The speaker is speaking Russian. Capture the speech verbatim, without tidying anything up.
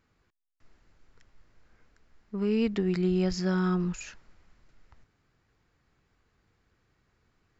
выйду ли я замуж